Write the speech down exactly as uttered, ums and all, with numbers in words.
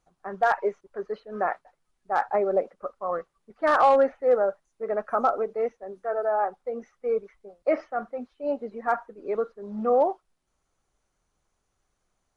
And that is the position that, that I would like to put forward. You can't always say, well, we're going to come up with this and da-da-da, and things stay the same. If something changes, you have to be able to know